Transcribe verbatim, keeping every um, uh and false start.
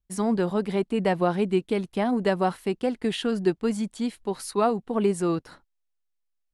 raison de regretter d'avoir aidé quelqu'un ou d'avoir fait quelque chose de positif pour soi ou pour les autres.